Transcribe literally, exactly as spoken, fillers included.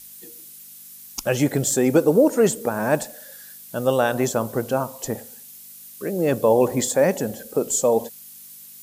as you can see, but the water is bad and the land is unproductive. Bring me a bowl, he said, and put salt